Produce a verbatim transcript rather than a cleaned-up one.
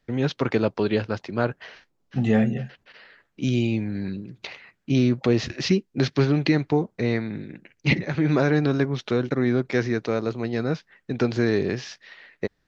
míos porque la podrías lastimar. Ya, ya. Y, mm, y pues sí, después de un tiempo, em, a mi madre no le gustó el ruido que hacía todas las mañanas, entonces